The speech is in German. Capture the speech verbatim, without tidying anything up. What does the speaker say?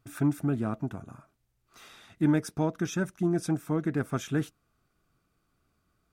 fünf Milliarden Dollar. Im Exportgeschäft ging es infolge der Verschlechterung